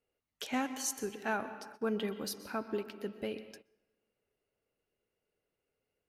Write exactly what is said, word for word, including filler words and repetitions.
Kath stood out when there was public debate.